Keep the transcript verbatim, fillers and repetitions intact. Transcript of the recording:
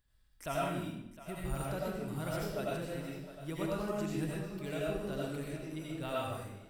तांडी हे भारतातील महाराष्ट्र राज्यातील यवतमाळ जिल्ह्यातील केळापूर तालुक्यातील एक गाव आहे.